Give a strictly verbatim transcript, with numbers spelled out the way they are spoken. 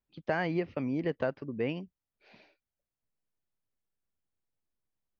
Que tá aí a família, tá tudo bem?